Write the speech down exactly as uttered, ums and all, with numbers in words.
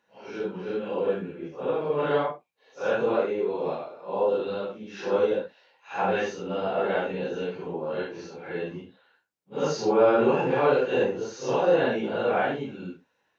وشرب وشربنا قريب من البيت، فلمّا بارجع ساعتها بقى إيه، وأقدر إن أنا في شوية حماس إن أنا أرجع تاني أذاكر وأركّز في الحاجات دي، بس والواحد بيحاول يجتهد، بس الصراحة يعني أنا باعاني ال